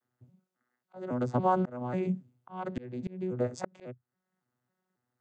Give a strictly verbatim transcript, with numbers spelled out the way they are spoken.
അതിനോട് സമാന്തരമായി R J D J ഡിയുടെ സഖ്യം